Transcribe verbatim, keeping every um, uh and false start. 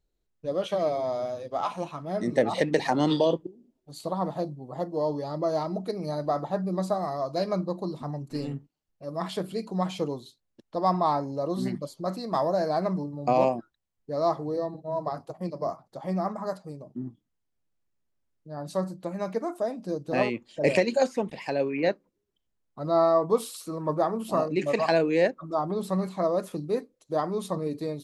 يا باشا، يبقى احلى حمام انت يبقى بتحب احلى. الحمام برضو؟ الصراحه بحبه بحبه قوي يعني بقى، يعني ممكن يعني بقى بحب مثلا دايما باكل حمامتين، مم. محشي فريك ومحشي رز. طبعا مع الرز مم. البسمتي مع ورق العنب والممبار. اه. يا لهوي ياما، مع الطحينه بقى، الطحينه اهم حاجه، طحينه. مم. يعني سلطه الطحينه كده، فاهم، ت- تروق ايوه، انت الكلام. ليك اصلا في الحلويات؟ انا بص، لما بيعملوا اه، صن... ليك في لما الحلويات. بيعملوا صينيه حلويات في البيت، بيعملوا صينيتين،